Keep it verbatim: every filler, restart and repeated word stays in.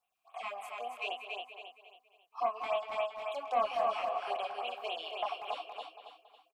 Thưa quý vị, hôm nay chúng tôi hân hạnh gửi đến quý vị bài viết